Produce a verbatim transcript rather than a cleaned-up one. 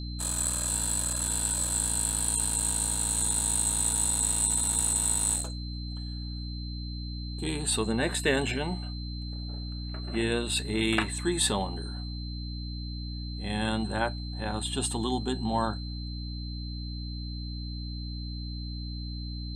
Okay, so the next engine is a three-cylinder, and that has just a little bit more